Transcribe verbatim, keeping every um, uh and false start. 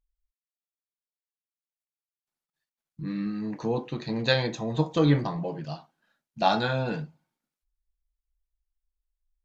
음, 그것도 굉장히 정석적인 방법이다. 나는